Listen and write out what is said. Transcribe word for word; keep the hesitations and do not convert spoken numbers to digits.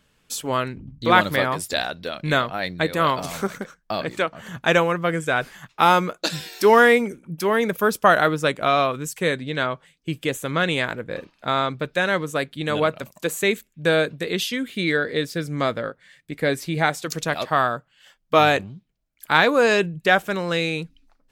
one, blackmail. You want to fuck his dad, don't you? No, I, I don't. Oh, oh, I don't. Okay. I don't want to fuck his dad. Um, during during the first part, I was like, oh, this kid, you know, he gets some money out of it. Um, but then I was like, you know no, what? No, no. The the safe the the issue here is his mother because he has to protect yep. her. But mm-hmm. I would definitely